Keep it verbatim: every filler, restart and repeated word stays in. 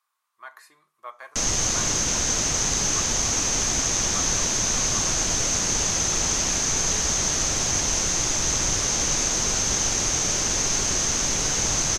Màxim va perdre